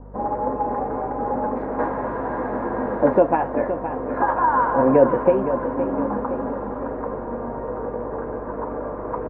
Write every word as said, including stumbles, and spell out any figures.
Let's go faster. Let's go faster. There we go. Just case.